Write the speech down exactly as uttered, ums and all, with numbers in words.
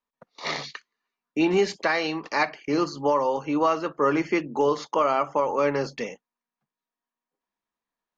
In his time at Hillsborough he was a prolific goalscorer for Wednesday.